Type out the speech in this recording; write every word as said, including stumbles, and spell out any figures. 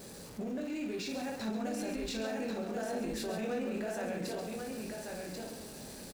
गुंडगिरी वेशीवाड्यात थांबवण्यासाठी शहरातील मतदारांनी स्वाभिमानी विकास आघाडीच्या